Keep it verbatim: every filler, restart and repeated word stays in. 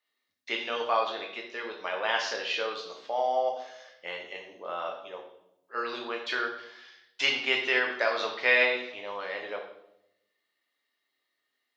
Didn't know if I was going to get there with my last set of shows in the fall and, and uh, you know, early winter. Didn't get there, but that was okay. You know, I ended up